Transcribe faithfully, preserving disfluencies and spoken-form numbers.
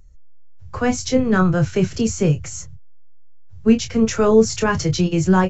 Question number fifty-six. Which control strategy is likely